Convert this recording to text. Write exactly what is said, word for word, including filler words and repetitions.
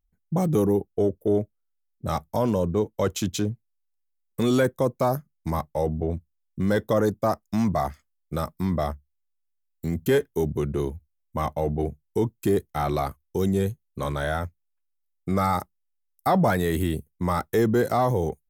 gbadoro ụkwụ na ọnọdụ ọchịchị, nlekọta ma ọ bụ mmekọrịta mba na mba, nke obodo ma ọ bụ oke ala onye nọ na ya. Na agbanyeghị ma ebe ahụ